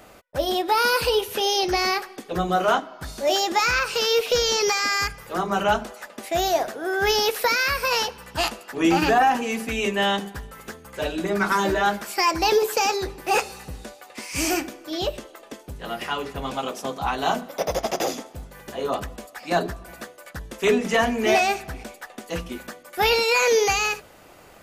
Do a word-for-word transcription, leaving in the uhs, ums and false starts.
ويباهي فينا. كمان مرة. ويباهي فينا. كمان مرة. في ويباهي ويباهي فينا. سلم على. سلم سلم. يلا نحاول كمان مرة بصوت أعلى. أيوة يلا. في الجنة. احكي. في الجنة.